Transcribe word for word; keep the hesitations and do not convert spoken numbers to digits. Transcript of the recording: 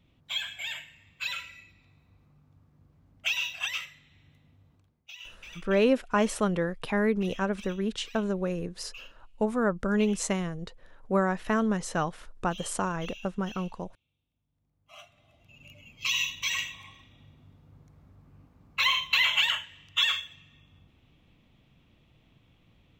The brave Icelander carried me out of the reach of the waves, over a burning sand, where I found myself by the side of my uncle.